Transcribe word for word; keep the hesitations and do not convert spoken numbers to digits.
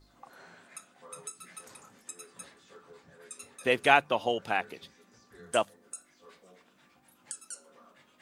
They've got the whole package. The